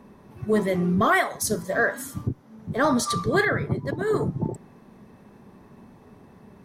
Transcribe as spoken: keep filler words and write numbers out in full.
within miles of the Earth. It almost obliterated the Moon.